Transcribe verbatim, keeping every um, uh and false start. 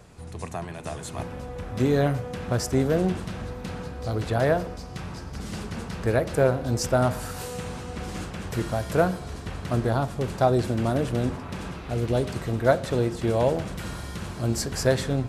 Itu Pertamina Talisman. Dear Pak Steven, Pak Wijaya, Director and staff Tripatra, on behalf of Talisman Management, I would like to congratulate you all on succession